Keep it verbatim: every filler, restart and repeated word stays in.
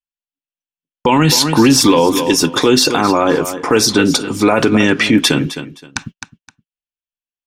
Boris Gryzlov is a close ally of President Vladimir Putin.